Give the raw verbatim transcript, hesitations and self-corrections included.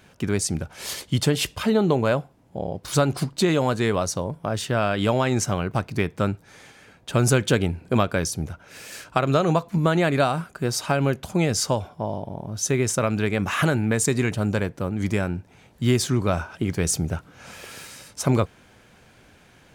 기도 했습니다. 이천십팔 년도인가요? 어, 부산국제영화제에 와서 아시아 영화인상을 받기도 했던 전설적인 음악가였습니다. 아름다운 음악뿐만이 아니라 그의 삶을 통해서 어, 세계 사람들에게 많은 메시지를 전달했던 위대한 예술가이기도 했습니다. 삼각